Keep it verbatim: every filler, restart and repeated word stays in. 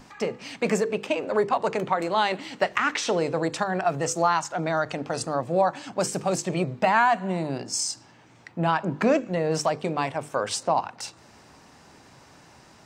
because it became the Republican Party line that actually the return of this last American prisoner of war was supposed to be bad news, not good news like you might have first thought.